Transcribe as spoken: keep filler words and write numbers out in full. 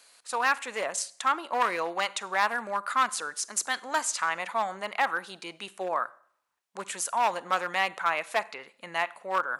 So after this, Tommy Oriole went to rather more concerts and spent less time at home than ever he did before, which was all that Mother Magpie effected in that quarter.